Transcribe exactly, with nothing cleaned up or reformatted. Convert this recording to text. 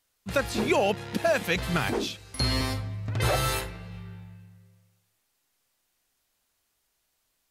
That's your perfect match.